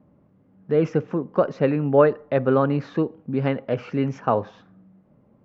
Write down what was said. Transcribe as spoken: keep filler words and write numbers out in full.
there is a food court selling boiled abalone soup behind Ashlyn's house